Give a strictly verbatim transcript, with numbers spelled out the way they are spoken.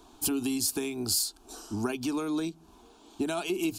through these things regularly? You know, if